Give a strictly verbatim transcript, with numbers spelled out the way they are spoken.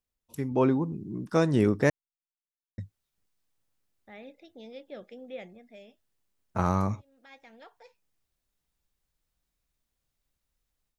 Phim Bollywood có nhiều cái. Đấy, thích những cái kiểu kinh điển như thế. Ờ, Phim Ba Chàng Ngốc ấy.